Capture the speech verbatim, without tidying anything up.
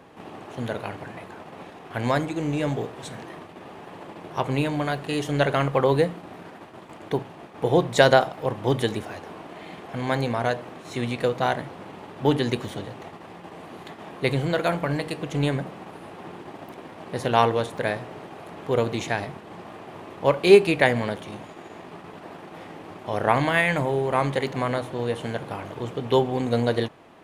सुंदरकांड पढ़ने का। हनुमान जी को नियम बहुत पसंद है। आप नियम बना के सुंदरकांड पढ़ोगे तो बहुत ज़्यादा और बहुत जल्दी फ़ायदा। हनुमान जी महाराज शिव जी के अवतार हैं, बहुत जल्दी खुश हो जाते हैं। लेकिन सुंदरकांड पढ़ने के कुछ नियम हैं, जैसे लाल वस्त्र है, पूर्व दिशा है और एक ही टाइम होना चाहिए। और रामायण हो, रामचरितमानस हो या सुंदरकांड, उस पर दो बूंद गंगा जल